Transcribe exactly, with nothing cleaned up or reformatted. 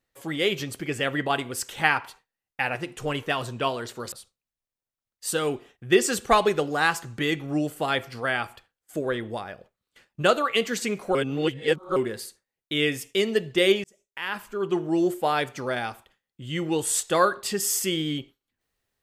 free agents because everybody was capped at, I think, twenty thousand dollars for us. So this is probably the last big Rule five draft for a while. Another interesting quote notice is in the days after the Rule five draft, you will start to see